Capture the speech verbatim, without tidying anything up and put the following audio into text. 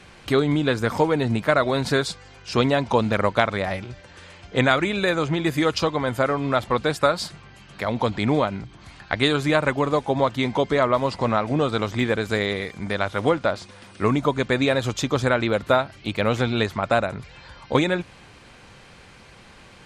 que hoy miles de jóvenes nicaragüenses sueñan con derrocarle a él. En abril de dos mil dieciocho comenzaron unas protestas que aún continúan. Aquellos días recuerdo cómo aquí en COPE hablamos con algunos de los líderes de, de las revueltas. Lo único que pedían esos chicos era libertad y que no les mataran. Hoy en el